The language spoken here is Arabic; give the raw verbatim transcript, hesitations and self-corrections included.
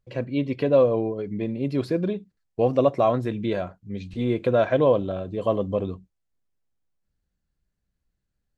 بايدي كده و- بين ايدي وصدري، وافضل اطلع وانزل بيها. مش دي كده حلوه ولا دي غلط برضو؟